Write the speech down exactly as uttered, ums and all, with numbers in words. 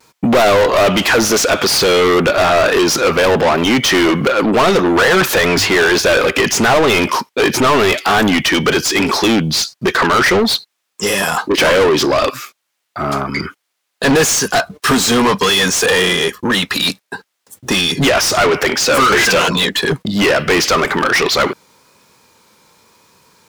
Well, uh, because this episode uh, is available on YouTube, one of the rare things here is that like it's not only inc- it's not only on YouTube, but it includes the commercials. Yeah, which I always love. Um, and this uh, presumably is a repeat. The yes, I would think so. Version on YouTube. Yeah, based on the commercials, I would.